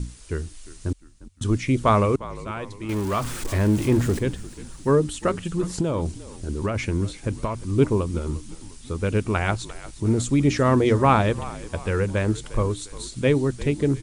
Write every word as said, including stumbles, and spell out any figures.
The which he followed, besides being rough and intricate, were obstructed with snow, and the Russians had thought little of them, so that at last, when the Swedish army arrived at their advanced posts, they were taken